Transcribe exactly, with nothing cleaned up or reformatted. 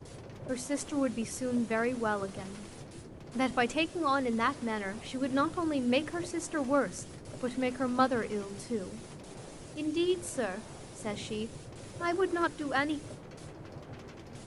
her sister would be soon very well again. That by taking on in that manner, she would not only make her sister worse, but make her mother ill too. Indeed, sir, says she, I would not do anything.